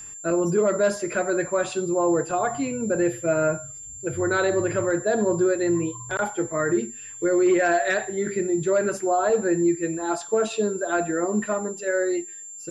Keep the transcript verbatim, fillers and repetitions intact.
Uh, we'll do our best to cover the questions while we're talking, but if uh, if we're not able to cover it then, we'll do it in the after party, where we uh, you can join us live and you can ask questions, add your own commentary.